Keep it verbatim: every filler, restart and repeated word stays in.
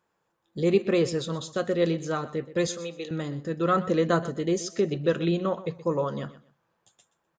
Le riprese sono state realizzate presumibilmente durante le date tedesche di Berlino e Colonia.